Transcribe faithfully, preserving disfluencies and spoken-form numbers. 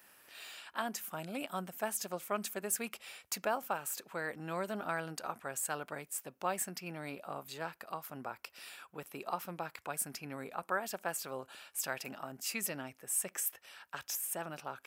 And finally, on the festival front for this week, to Belfast, where Northern Ireland Opera celebrates the bicentenary of Jacques Offenbach with the Offenbach Bicentenary Operetta Festival starting on Tuesday night the sixth at seven o'clock